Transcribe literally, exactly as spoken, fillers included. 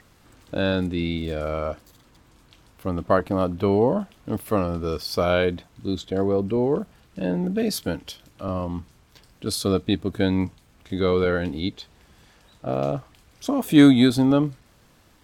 And the uh, from the parking lot door, in front of the side blue stairwell door, and the basement, um, just so that people can, can go there and eat. Uh, saw a few using them.